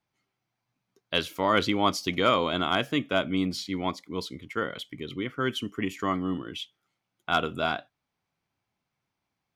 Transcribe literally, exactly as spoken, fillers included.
as far as he wants to go. And I think that means he wants Wilson Contreras, because we've heard some pretty strong rumors out of that